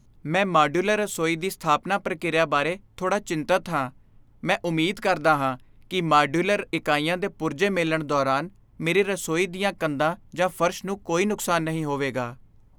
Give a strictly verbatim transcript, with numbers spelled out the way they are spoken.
ਮੈਂ ਮਾਡਿਊਲਰ ਰਸੋਈ ਦੀ ਸਥਾਪਨਾ ਪ੍ਰਕਿਰਿਆ ਬਾਰੇ ਥੋੜ੍ਹਾ ਚਿੰਤਤ ਹਾਂ। ਮੈਂ ਉਮੀਦ ਕਰਦਾ ਹਾਂ ਕਿ ਮਾਡਿਊਲਰ ਇਕਾਈਆਂ ਦੇ ਪੁਰਜੇ ਮੇਲਣ ਦੌਰਾਨ ਮੇਰੀ ਰਸੋਈ ਦੀਆਂ ਕੰਧਾਂ ਜਾਂ ਫਰਸ਼ ਨੂੰ ਕੋਈ ਨੁਕਸਾਨ ਨਹੀਂ ਹੋਵੇਗਾ।